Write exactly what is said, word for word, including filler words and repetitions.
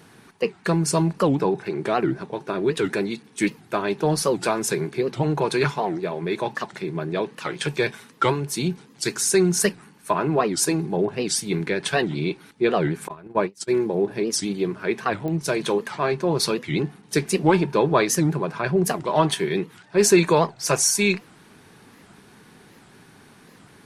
的甘心高度評價聯合國大會最近以絕大多數贊成票通過咗一項由美國及其盟友提出嘅禁止直升式反衛星武器試驗嘅倡議。一類反衛星武器試驗喺太空製造太多嘅碎片，直接威脅到衛星同埋太空站嘅安全。喺四個實施